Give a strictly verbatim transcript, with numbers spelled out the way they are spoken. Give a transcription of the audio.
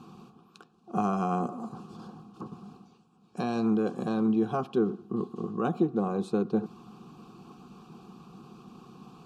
Uh, and and you have to recognize that the